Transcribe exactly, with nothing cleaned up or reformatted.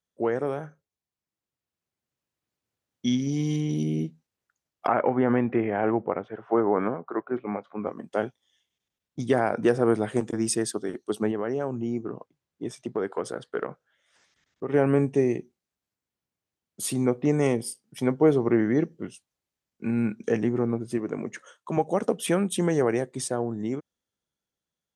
cuerda y, ah, obviamente algo para hacer fuego, ¿no? Creo que es lo más fundamental. Y ya, ya sabes, la gente dice eso de, pues me llevaría un libro y ese tipo de cosas, pero pues, realmente si no tienes, si no puedes sobrevivir, pues mm, el libro no te sirve de mucho. Como cuarta opción, sí me llevaría quizá un libro